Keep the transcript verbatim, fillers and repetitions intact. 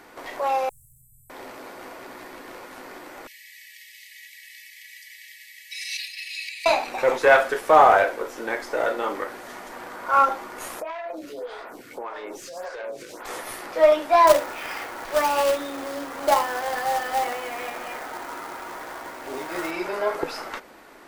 Pues... Comes after five. What's the next odd number? Um, seventy. Twenty-seven. Twenty-seven. Twenty-nine. Can you do the even numbers?